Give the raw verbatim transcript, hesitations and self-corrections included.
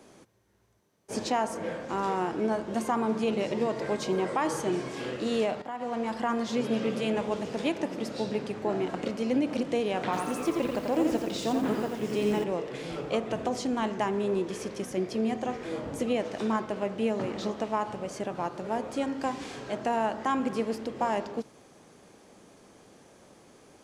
Сейчас на, на самом деле лед очень опасен, и правилами охраны жизни людей на водных объектах в Республике Коми определены критерии опасности, при которых запрещен выход людей на лед. Это толщина льда менее десяти сантиметров, цвет матово-белый, желтоватого, сероватого оттенка. Это там, где выступает кусок